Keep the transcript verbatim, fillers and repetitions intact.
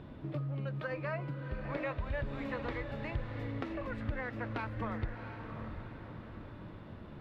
তো কোন জায়গায় গুইনা গুইনা দুইটা জায়গায় যদি করে একটা কাজ করা